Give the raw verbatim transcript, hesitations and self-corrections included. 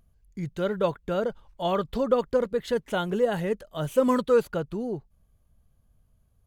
इतर doctor ortho डॉक्टरपेक्षा चांगले आहेत असं म्हणतोयस का तू?